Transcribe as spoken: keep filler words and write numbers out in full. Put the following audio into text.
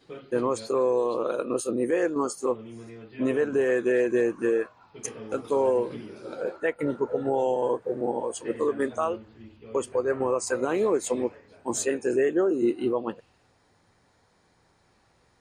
de nuestro, nuestro nivel, nuestro nivel de, de, de, de tanto técnico como, como sobre todo mental, pues podemos hacer daño y somos conscientes de ello y, y vamos allá.